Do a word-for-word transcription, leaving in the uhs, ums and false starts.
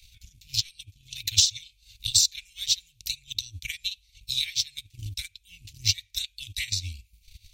mitjà de publicació els que no hagin obtingut el premi i hagen aportat un projecte o tesi.